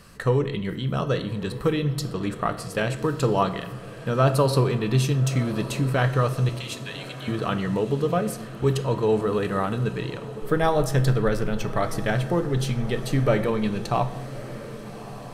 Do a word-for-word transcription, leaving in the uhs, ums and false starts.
code in your email that you can just put into the Leaf Proxies dashboard to log in. Now that's also in addition to the two-factor authentication that you can use on your mobile device, which I'll go over later on in the video. For now, let's head to the residential proxy dashboard, which you can get to by going in the top